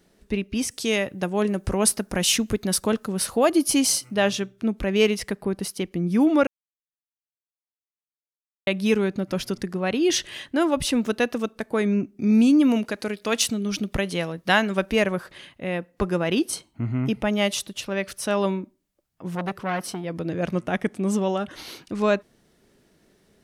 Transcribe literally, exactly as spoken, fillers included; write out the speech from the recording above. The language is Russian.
В переписке довольно просто прощупать, насколько вы сходитесь, даже, ну, проверить какую-то степень юмора, реагирует на то, что ты говоришь. Ну, в общем, вот это вот такой минимум, который точно нужно проделать, да. Ну, во-первых, э, поговорить uh-huh. и понять, что человек в целом в адеквате, я бы, наверное, так это назвала. Вот.